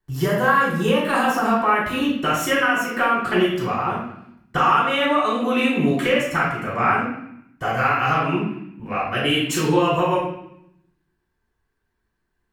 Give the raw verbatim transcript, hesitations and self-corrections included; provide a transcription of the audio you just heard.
यदा एकः सहपाठी तस्य नासिकां खनित्वा तामेव अङ्गुलीं मुखे स्थापितवान् तदा अहं वमनेच्छुः अभवम्।